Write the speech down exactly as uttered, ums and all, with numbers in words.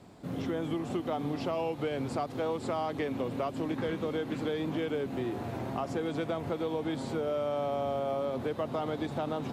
ჩვენ ზურგს უკან მუშაობენ სატყეო სააგენტოს დაცული ტერიტორიების რეინჯერები, ასევე ზედამხედველობის დეპარტამენტის თანამშრომლები.